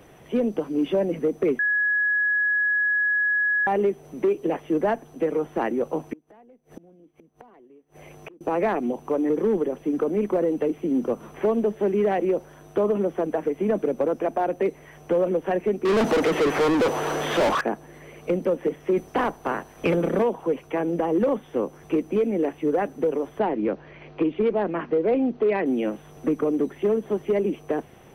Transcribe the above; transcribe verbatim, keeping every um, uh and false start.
cientos millones de pesos de la ciudad de Rosario, hospitales municipales que pagamos con el rubro cinco mil cuarenta y cinco, Fondo Solidario, todos los santafesinos, pero por otra parte todos los argentinos, porque es el Fondo Soja. Entonces se tapa el rojo escandaloso que tiene la ciudad de Rosario, que lleva más de veinte años de conducción socialista,